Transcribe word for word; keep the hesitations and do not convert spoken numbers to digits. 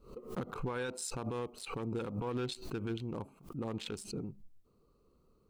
acquired suburbs from the abolished division of Launceston.